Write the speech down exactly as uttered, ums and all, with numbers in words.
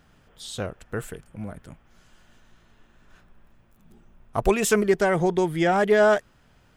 Certo, perfeito. Vamos lá então. A Polícia Militar Rodoviária